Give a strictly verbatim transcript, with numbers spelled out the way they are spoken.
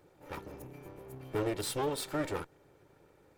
You'll need a small screwdriver.